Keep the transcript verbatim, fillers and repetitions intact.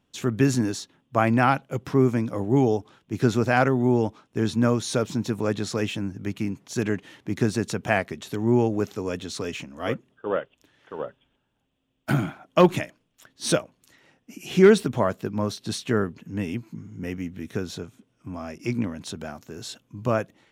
for business by not approving a rule, because without a rule, there's no substantive legislation to be considered because it's a package, the rule with the legislation, right? Correct. Correct. Okay. So here's the part that most disturbed me, maybe because of my ignorance about this, but